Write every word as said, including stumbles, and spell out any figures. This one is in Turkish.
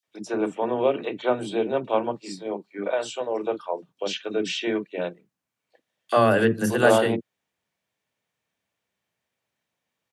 Bir telefonu var. Ekran üzerinden parmak izini okuyor. En son orada kaldık. Başka da bir şey yok yani. Aa evet, mesela şey...